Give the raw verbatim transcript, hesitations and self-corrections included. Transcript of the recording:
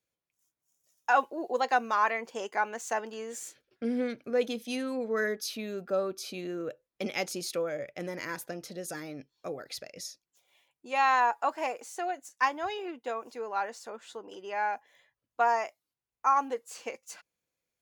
a, like a modern take on the seventies. Mm-hmm. Like if you were to go to an Etsy store and then ask them to design a workspace. Yeah. Okay. So it's, I know you don't do a lot of social media, but on the TikTok,